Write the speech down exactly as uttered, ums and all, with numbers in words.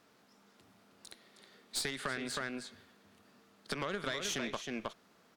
See, friends, See, friends the motivation, the motivation